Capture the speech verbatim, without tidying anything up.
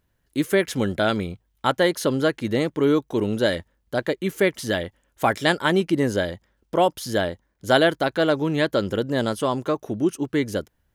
Effects म्हणटा आमी, आतां एक समजा कितेंय प्रयोग करूंक जाय, ताका इफॅक्ट्स जाय, फाटल्यान आनी कितें जाय, प्रॉप्स जाय, जाल्यार ताका लागून ह्या तंत्रज्ञानाचो आमकां खुबूच उपेग जाता.